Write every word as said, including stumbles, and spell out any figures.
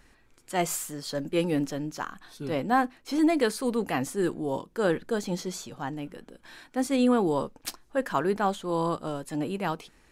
在死神边缘挣扎。对，那其实那个速度感是我个个性是喜欢那个的，但是因为我会考虑到说，呃，整个医疗体